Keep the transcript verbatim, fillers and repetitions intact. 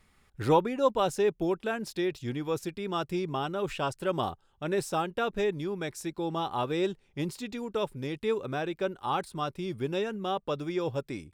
રોબિડો પાસે Portland state યુનિવર્સિટીમાંથી માનવશાસ્ત્રમાં અને Santa Fe, new મેક્સિકોમાં આવેલ ઇન્સ્ટિટ્યૂટ ઑફ નેટિવ અમેરિકન આર્ટ્સમાંથી વિનયનમાં પદવીઓ હતી.